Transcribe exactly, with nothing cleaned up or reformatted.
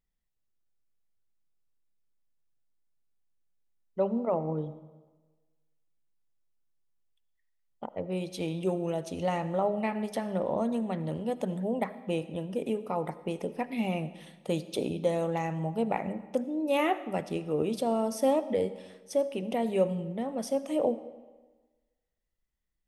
Đúng rồi. Tại vì chị dù là chị làm lâu năm đi chăng nữa nhưng mà những cái tình huống đặc biệt, những cái yêu cầu đặc biệt từ khách hàng thì chị đều làm một cái bản tính nháp và chị gửi cho sếp để sếp kiểm tra giùm nếu mà sếp thấy ok.